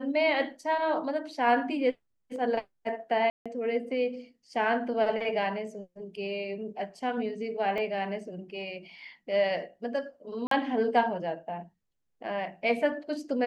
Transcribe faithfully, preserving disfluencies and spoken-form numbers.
में अच्छा, मतलब शांति जैसा लगता है। थोड़े से शांत वाले गाने सुन के, अच्छा म्यूजिक वाले गाने सुन के अ, मतलब मन हल्का हो जाता है। अ, ऐसा कुछ तुम्हें